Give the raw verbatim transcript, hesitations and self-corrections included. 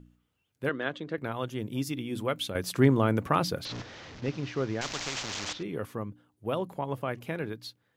Their matching technology and easy-to-use websites streamline the process, making sure the applications you see are from well-qualified candidates